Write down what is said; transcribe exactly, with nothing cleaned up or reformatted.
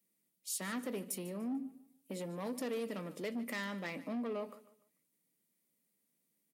Saterdeitejûn is in motorrider om it libben kaam by in ûngelok